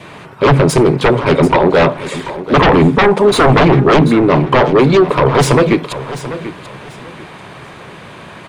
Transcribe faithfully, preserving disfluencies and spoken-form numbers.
喺份聲明中係咁講嘅，美國聯邦通訊委員會面臨國會要求喺十一月